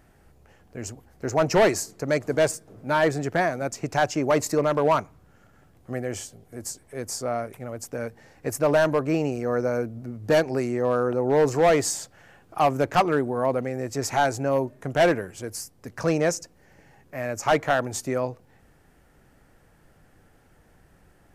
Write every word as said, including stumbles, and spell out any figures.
There's, there's one choice to make the best knives in Japan. That's Hitachi White Steel number one. I mean, there's, it's, it's, uh, you know, it's the, it's the Lamborghini or the Bentley or the Rolls Royce of the cutlery world. I mean, it just has no competitors. It's the cleanest, and it's high carbon steel.